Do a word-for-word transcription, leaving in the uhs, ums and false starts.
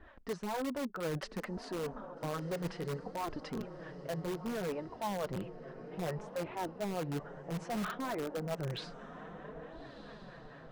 Desirable goods to consume are limited in quantity, and they vary in quality. Hence, they have value, and some higher than others.